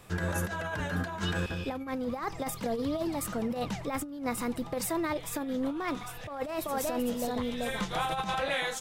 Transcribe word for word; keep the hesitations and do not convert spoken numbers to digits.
La humanidad las prohíbe y las condena. Las minas antipersonal son inhumanas, por eso, por son, eso son ilegales.